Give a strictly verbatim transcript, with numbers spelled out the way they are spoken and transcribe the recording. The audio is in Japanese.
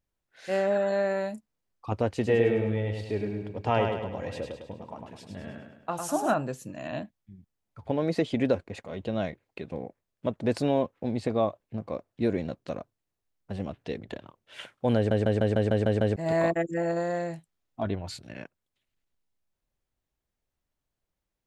えー、形で運営してるとか、タイとかマレーシアだとこんな感じですね。あ、そうなんですね。うん、この店昼だけしか開いてないけど、また別のお店がなんか夜になったら始まってみたいな。同じ、同じ、同じ、同じ、同じ、同じ、同じとかえー、ありますね。